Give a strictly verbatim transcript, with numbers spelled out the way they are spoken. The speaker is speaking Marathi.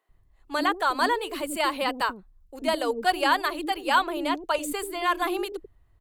मला कामाला निघायचे आहे आता! उद्या लवकर या नाहीतर या महिन्यात पैसेच देणार नाही मी तु